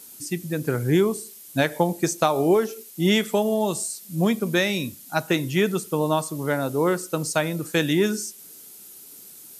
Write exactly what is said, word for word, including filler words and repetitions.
município de Entre Rios, né, como que está hoje, e fomos muito bem atendidos pelo nosso governador, estamos saindo felizes.